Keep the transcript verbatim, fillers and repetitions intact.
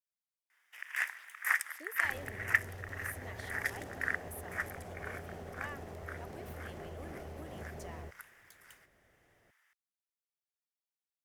Tsuntsaye suna shawagi a sama, kuma akwai fure mai launin kore da ja.